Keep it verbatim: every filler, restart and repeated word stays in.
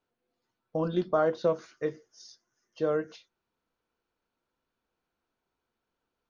Only parts of its church.